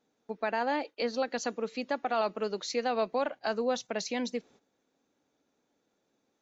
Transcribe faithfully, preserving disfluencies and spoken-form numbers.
Recuperada és la que s'aprofita per a la producció de vapor a dues pressions diferents.